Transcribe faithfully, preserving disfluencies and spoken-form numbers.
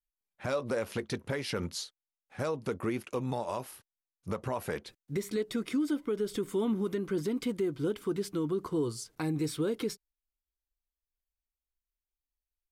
help the afflicted patients, help the grieved ummah of the Prophet. This led two queues of brothers to form who then presented their blood for this noble cause. And this work is